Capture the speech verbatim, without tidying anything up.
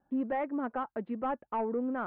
ही bag म्हाका अजिबात आवडूंक ना